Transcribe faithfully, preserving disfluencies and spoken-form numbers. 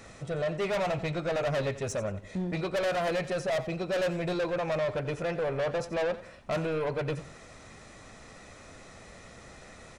కొంచెం లెంతీగా మనం pink colour highlight చేసామండి. పింక్ కలర్ హైలైట్ చేసి ఆ పింక్ కలర్ మిడిల్ లో కూడా మనం ఒక డిఫరెంట్ లోటస్ ఫ్లవర్ అండ్ ఒక